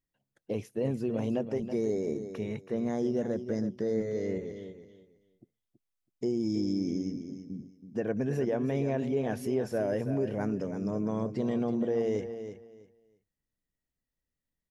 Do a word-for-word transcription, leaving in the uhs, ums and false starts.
Extenso, Extenso, imagínate imagínate que, que que, estén que ahí estén de ahí de repente repente y y de repente de se repente se llamen a llamen alguien a alguien así, o sea, así, o es muy sea, es muy random, no, random, no no, tiene no tiene nombre nombre